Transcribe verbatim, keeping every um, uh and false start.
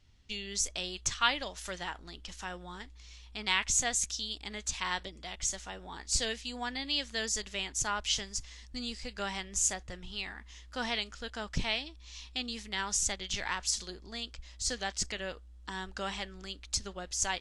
choose a title for that link if I want, an access key, and a tab index if I want. So if you want any of those advanced options, then you could go ahead and set them here. Go ahead and click OK, and you've now set your absolute link, so that's going to um, go ahead and link to the website